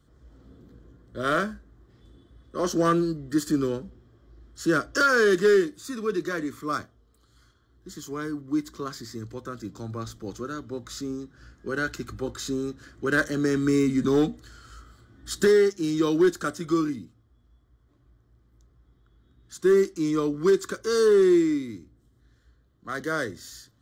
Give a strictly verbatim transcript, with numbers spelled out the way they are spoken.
Eh? That's one this thing, no. See, hey, again, see the way the guy they fly. This is why weight class is important in combat sports, whether boxing, whether kickboxing, whether M M A, you know. Stay in your weight category. Stay in your weight. Hey, my guys.